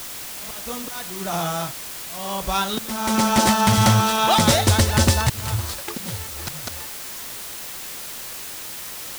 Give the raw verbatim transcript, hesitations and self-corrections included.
ọba tó ń gbàdúrà ọba ńlá.